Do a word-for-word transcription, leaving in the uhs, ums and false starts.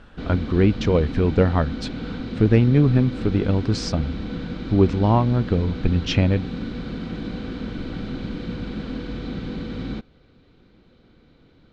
A great joy filled their hearts, for they knew him for the eldest son, who had long ago been enchanted